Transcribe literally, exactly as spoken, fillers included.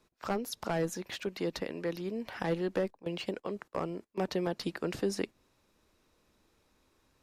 Franz Breisig studierte in Berlin, Heidelberg, München und Bonn Mathematik und Physik.